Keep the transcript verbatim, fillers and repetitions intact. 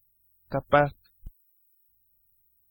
capaz